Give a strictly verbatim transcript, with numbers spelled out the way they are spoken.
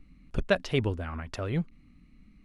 Put that table down, I tell you.